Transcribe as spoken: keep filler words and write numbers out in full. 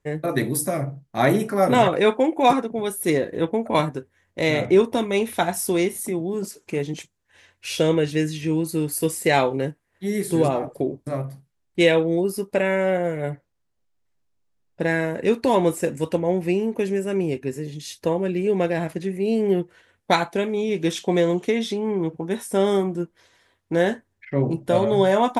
É. para degustar. Aí, claro, já. Não, eu concordo com você, eu concordo. É, Ah, eu também faço esse uso, que a gente chama às vezes de uso social, né, isso, do exato, álcool, exato. que é um uso para para eu tomo, se- vou tomar um vinho com as minhas amigas. A gente toma ali uma garrafa de vinho, quatro amigas comendo um queijinho, conversando, né? Show. Então não Aham. é uma